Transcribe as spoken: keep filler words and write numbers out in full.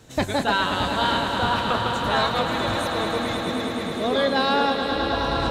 Sama-sama.